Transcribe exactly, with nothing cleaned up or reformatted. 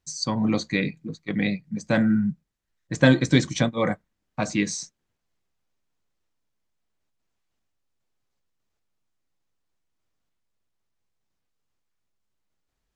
son los que, los que me, me están, están, estoy escuchando ahora. Así es.